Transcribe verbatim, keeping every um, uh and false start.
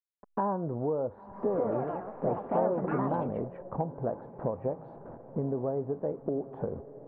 And worse still, they fail to manage complex projects in the way that they ought to.